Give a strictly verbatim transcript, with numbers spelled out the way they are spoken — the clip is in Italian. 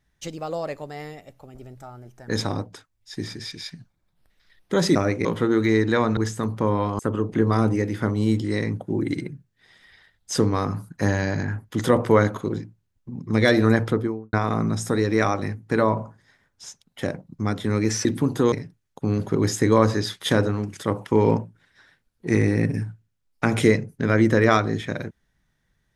c'è di valore come è e come diventa nel tempo. Esatto, sì, sì, sì, sì. Però sì, dai, che proprio che Leon ha questa un po' questa problematica di famiglie in cui, insomma, eh, purtroppo, ecco, magari non è proprio una, una storia reale, però, s- cioè, immagino che sia il punto che comunque queste cose succedono purtroppo eh, anche nella vita reale, cioè,